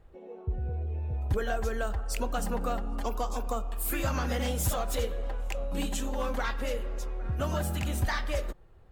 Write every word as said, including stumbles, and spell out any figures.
Rilla, rilla, smoker, smoker, uncle, uncle. Free on my man ain't salted. Beat you on rapid. No more stick and stack it.